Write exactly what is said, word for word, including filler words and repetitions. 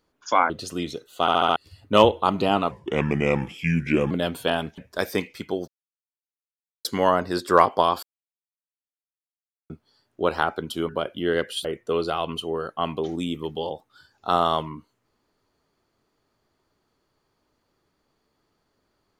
Five. It just leaves it five. No, I'm down. I'm Eminem, huge Eminem fan. I think people more on his drop off, what happened to him, but you're right. Those albums were unbelievable. Um,